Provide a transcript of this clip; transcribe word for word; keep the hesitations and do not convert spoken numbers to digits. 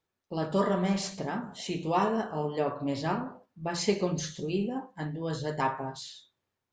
La torre mestra, situada al lloc més alt, va ser construïda en dues etapes.